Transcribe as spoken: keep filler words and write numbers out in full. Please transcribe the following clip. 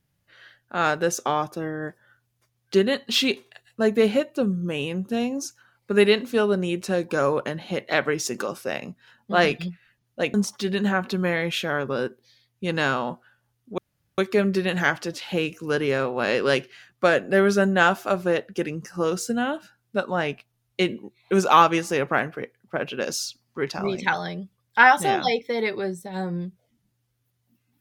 Uh, this author didn't, she, like, they hit the main things, but they didn't feel the need to go and hit every single thing. Like, mm-hmm. like, didn't have to marry Charlotte, you know, Wickham didn't have to take Lydia away, like, but there was enough of it getting close enough that, like, it, it was obviously a Pride and Pre- Prejudice retelling. Retelling. I also yeah. like that it was, um,